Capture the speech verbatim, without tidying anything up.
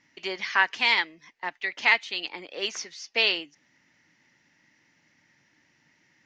did Hakem after catching an ace of spades.